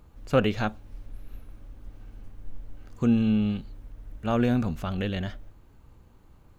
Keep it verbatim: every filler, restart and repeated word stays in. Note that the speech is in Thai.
สวัสดีครับคุณเล่าเรื่องให้ผมฟังได้เลยนะ